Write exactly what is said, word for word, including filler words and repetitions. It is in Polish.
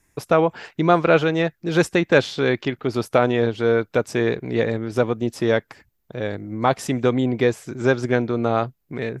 zostało i mam wrażenie, że z tej też kilku zostanie, że tacy zawodnicy jak Maxim Dominguez ze względu na